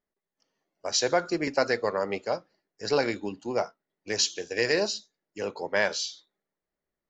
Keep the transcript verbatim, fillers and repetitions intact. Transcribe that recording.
La seva activitat econòmica és l'agricultura, les pedreres i el comerç.